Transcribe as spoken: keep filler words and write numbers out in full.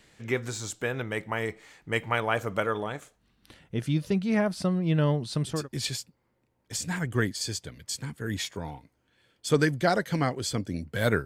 give this a spin and make my make my life a better life. If you think you have some, you know, some sort it's, of... It's just, it's not a great system. It's not very strong. So they've got to come out with something better.